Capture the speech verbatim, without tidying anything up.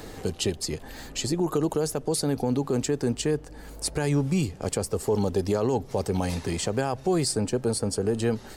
percepție. Și sigur că lucrurile astea pot să ne conducă încet, încet spre a iubi această formă de dialog, poate mai întâi, și abia apoi să începem să înțelegem